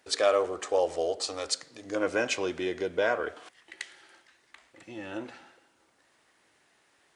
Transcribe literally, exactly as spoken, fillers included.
It's got over twelve volts, and that's going to eventually be a good battery. And